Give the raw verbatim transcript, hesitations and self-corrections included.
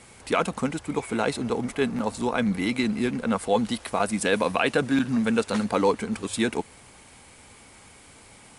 ja, da könntest du doch vielleicht unter Umständen auf so einem Wege in irgendeiner Form dich quasi selber weiterbilden und wenn das dann ein paar Leute interessiert,